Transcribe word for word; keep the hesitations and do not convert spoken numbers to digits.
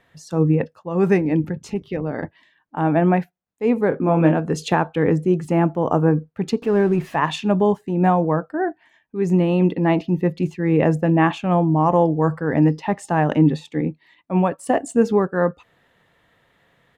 Soviet clothing in particular. Um, and my favorite moment of this chapter is the example of a particularly fashionable female worker who was named in nineteen fifty-three as the national model worker in the textile industry. And what sets this worker apart